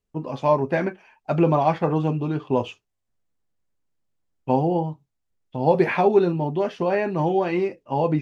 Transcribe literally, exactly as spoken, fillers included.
المفروض اسعاره تعمل قبل ما ال عشرة رزم دول يخلصوا. فهو فهو بيحول الموضوع شويه ان هو ايه، هو